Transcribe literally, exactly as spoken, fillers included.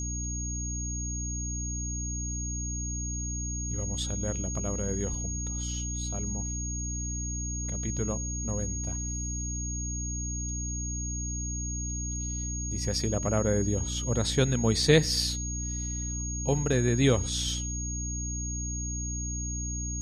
Y vamos a leer la palabra de Dios juntos. Salmo capítulo noventa. Dice así la palabra de Dios. Oración de Moisés, hombre de Dios.